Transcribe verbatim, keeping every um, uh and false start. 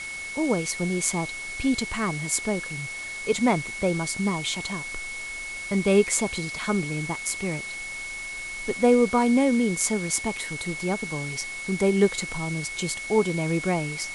Always when he said, "Peter Pan has spoken," it meant that they must now shut up, and they accepted it humbly in that spirit. But they were by no means so respectful to the other boys, whom they looked upon as just ordinary braves.